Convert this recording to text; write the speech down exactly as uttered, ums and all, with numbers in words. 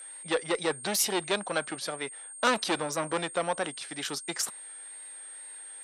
Il y a il y a il y a deux Cyril Gann qu'on a pu observer. Un qui est dans un bon état mental et qui fait des choses extra